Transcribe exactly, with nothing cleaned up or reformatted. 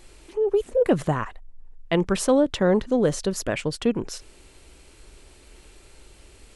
What do we think of that? And Priscilla turned to the list of special students.